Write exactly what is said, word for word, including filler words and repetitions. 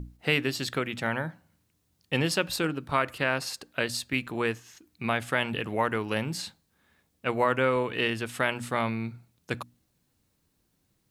Hey, this is Cody Turner. In this episode of the podcast, I speak with my friend Eduardo Lins. Eduardo is a friend from the